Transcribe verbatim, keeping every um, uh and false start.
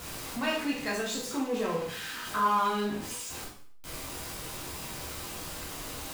Moje klítka, za všechno můžou. A